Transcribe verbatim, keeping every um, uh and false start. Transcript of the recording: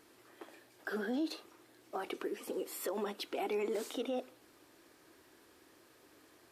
Good. Waterproofing is so much better. Look at it.